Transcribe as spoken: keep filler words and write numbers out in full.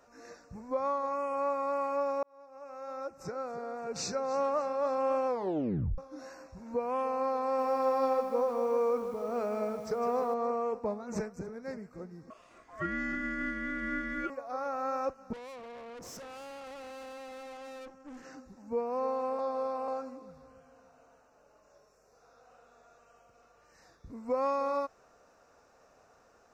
واتشام و غربتا. با من زمزمه نمی کنی. عباسم وای وای